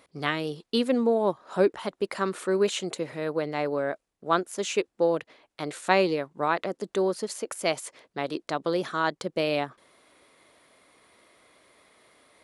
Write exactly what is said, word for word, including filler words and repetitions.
Nay, even more hope had become fruition to her when they were once a shipboard, and failure right at the doors of success made it doubly hard to bear.